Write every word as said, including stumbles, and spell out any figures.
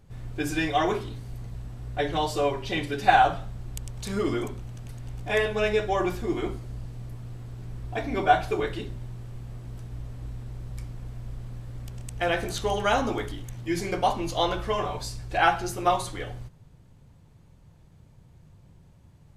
visiting our wiki. I can also change the tab to Hulu, and when I get bored with Hulu, I can go back to the wiki, and I can scroll around the wiki using the buttons on the Chronos to act as the mouse wheel.